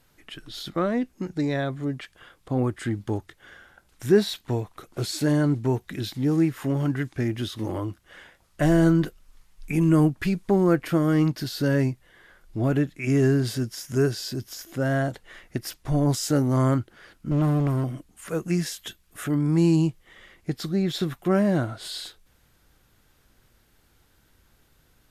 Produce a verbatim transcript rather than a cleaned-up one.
pages, right? The average poetry book. This book, a sand book, is nearly four hundred pages long. And, you know, people are trying to say what it is. It's this, it's that. It's Paul Celan. No, no. At least for me, it's Leaves of Grass.